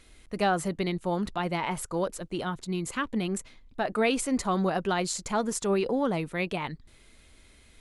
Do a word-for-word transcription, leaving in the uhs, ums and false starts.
The girls had been informed by their escorts of the afternoon's happenings, but Grace and Tom were obliged to tell the story all over again.